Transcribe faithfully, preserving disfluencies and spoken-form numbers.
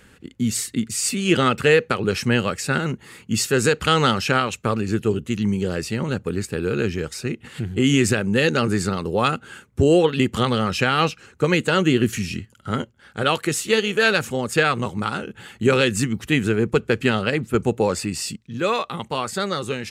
s'il rentrait par le chemin Roxane, il se faisait prendre en charge par les autorités de l'immigration, la police était là, la G R C, mm-hmm. et il les amenait dans des endroits pour les prendre en charge comme étant des réfugiés. Hein? Alors que s'il arrivait à la frontière normale, il aurait dit, écoutez, vous n'avez pas de papier en règle, vous ne pouvez pas passer ici. Là, en passant dans un